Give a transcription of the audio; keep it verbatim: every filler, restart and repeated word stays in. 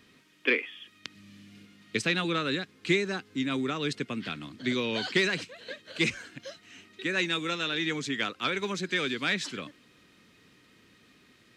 tres. Está inaugurada ya. Queda inaugurado este pantano. Digo, queda, queda, queda inaugurada la línea musical. A ver cómo se te oye, maestro.